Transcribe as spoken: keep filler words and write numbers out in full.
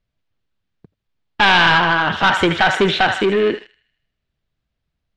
Ah, fácil, fácil, fácil.